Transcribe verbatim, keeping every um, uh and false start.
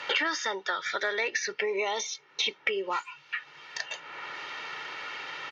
Trail Center for the Lake Superior's Chippewa.